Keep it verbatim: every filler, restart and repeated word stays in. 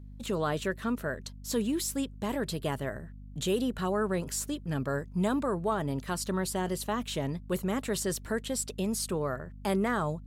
Visualize your comfort so you sleep better together. J D Power ranks Sleep Number number one in customer satisfaction with mattresses purchased in-store. And now,